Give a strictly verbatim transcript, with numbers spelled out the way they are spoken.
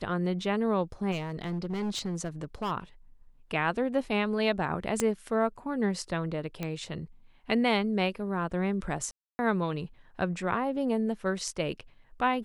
reflect on the general plan and dimensions of the plot. Gather the family about as if for a cornerstone dedication, and then make a rather impressive ceremony of driving in the first stake by